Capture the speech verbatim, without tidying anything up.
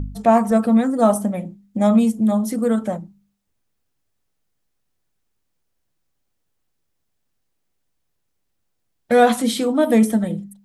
Parks é o que eu menos gosto também. Não me, não me segurou tanto. Eu assisti uma vez também.